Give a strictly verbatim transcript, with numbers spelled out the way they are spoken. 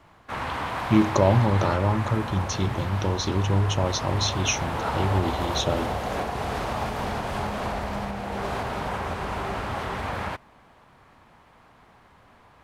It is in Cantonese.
粵港澳大灣區建設領導小組在首次全體會議上